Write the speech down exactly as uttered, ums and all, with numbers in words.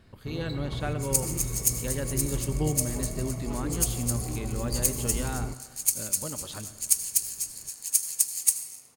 No es algo que haya tenido su boom en este último año, sino que lo haya hecho ya, eh, bueno, pues